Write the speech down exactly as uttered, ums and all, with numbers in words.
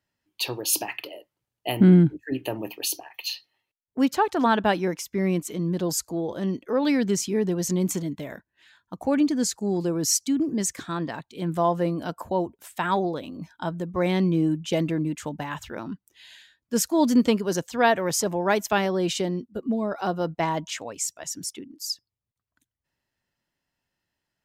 to respect it and mm. treat them with respect. We've talked a lot about your experience in middle school, and earlier this year, there was an incident there. According to the school, there was student misconduct involving a, quote, fouling of the brand new gender-neutral bathroom. The school didn't think it was a threat or a civil rights violation, but more of a bad choice by some students.